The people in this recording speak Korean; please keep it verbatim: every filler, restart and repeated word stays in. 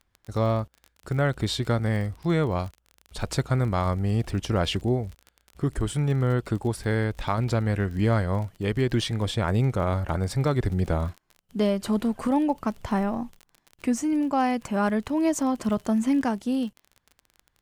내가 그날 그 시간에 후회와 자책하는 마음이 들 줄 아시고 그 교수님을 그곳에 다한 자매를 위하여 예비해 두신 것이 아닌가라는 생각이 듭니다. 네, 저도 그런 것 같아요. 교수님과의 대화를 통해서 들었던 생각이